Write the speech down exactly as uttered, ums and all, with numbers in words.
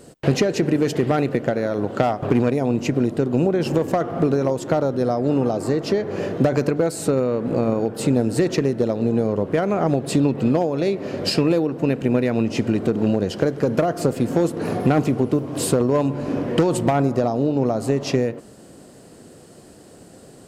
În ceea ce privește banii pe care aloca Primăria Municipiului Târgu Mureș, vă fac de la o scară de la unu la zece. Dacă trebuia să uh, obținem zece lei de la Uniunea Europeană, am obținut nouă lei și un leu îl pune Primăria Municipiului Târgu Mureș. Cred că, drag să fi fost, n-am fi putut să luăm toți banii de la unu la zece.